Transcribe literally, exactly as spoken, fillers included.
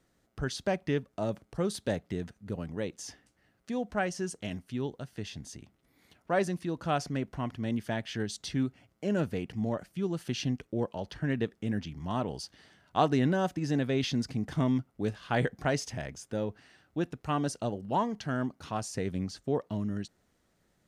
Perspective of prospective going rates. Fuel prices and fuel efficiency. Rising fuel costs may prompt manufacturers to innovate more fuel-efficient or alternative energy models. Oddly enough, these innovations can come with higher price tags, though with the promise of long-term cost savings for owners.